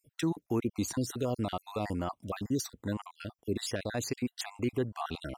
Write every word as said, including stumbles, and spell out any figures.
ഏറ്റവും ഒരു ബിസിനസ്സുകാരനാകുക എന്ന വലിയ സ്വപ്നമാണ് ഒരു ശരാശരി ചണ്ഡീഗഡ് ബാലന്.